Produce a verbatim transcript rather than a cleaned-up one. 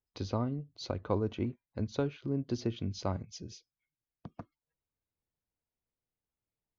design, psychology, and social and decision sciences.